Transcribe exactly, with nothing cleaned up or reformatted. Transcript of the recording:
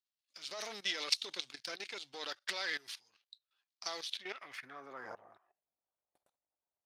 Es va rendir a les tropes britàniques vora Klagenfurt, Àustria, al final de la guerra.